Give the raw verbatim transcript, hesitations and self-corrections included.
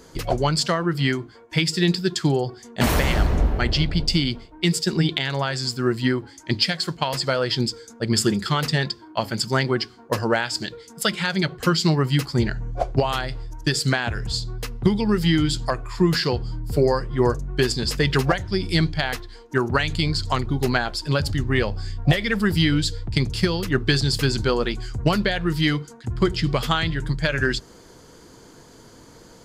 a one-star review, paste it into the tool, and bam, my G P T instantly analyzes the review and checks for policy violations like misleading content, offensive language, or harassment. It's like having a personal review cleaner. Why this matters. Google reviews are crucial for your business. They directly impact your rankings on Google Maps. And let's be real, negative reviews can kill your business visibility. One bad review could put you behind your competitors